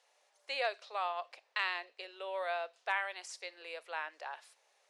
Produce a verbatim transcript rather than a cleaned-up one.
Theo Clarke and Elora, Baroness Finlay of Llandaff.